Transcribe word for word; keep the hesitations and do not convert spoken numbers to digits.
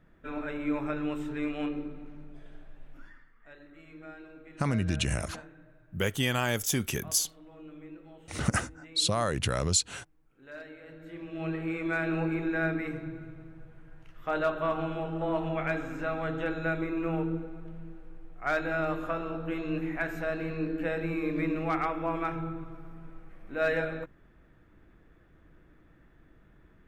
How many did you have? Becky and I have two kids. Sorry, Travis. خلقهم الله عز وجل من نور على خلق حسن كريم وعظمة لا يأكل